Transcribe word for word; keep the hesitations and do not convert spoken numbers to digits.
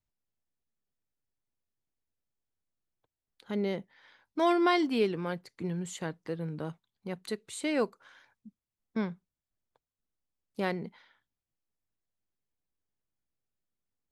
Hani normal diyelim artık günümüz şartlarında. Yapacak bir şey yok. Hı. Yani